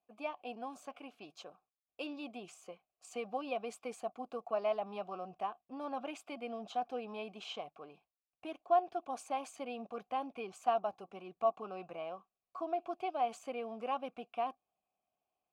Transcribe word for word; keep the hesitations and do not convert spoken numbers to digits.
dia e non sacrificio. Egli disse: se voi aveste saputo qual è la mia volontà, non avreste denunciato i miei discepoli. Per quanto possa essere importante il sabato per il popolo ebreo, come poteva essere un grave peccato